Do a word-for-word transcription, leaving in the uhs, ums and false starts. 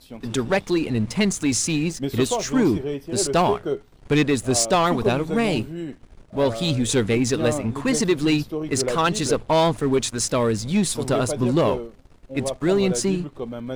directly and intensely sees, it is true, the star, but it is the star without a ray. While he who surveys it less inquisitively is conscious of all for which the star is useful to us below, its brilliancy,